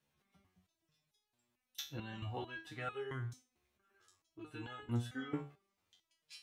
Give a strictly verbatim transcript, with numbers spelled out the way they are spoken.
and then hold it together with the nut and the screw.